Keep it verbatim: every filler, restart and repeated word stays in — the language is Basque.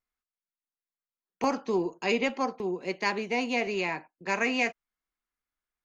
Portu, aireportu eta bidaiariak garraiatzeko